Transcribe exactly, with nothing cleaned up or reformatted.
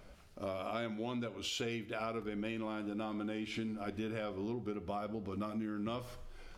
Uh, I am one that was saved out of a mainline denomination. I did have a little bit of Bible, but not near enough.